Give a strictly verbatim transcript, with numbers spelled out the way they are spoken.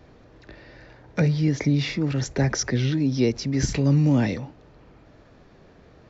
а если еще раз так скажи я тебе сломаю